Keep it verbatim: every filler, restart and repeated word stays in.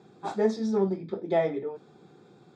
This is the one that you put the game in.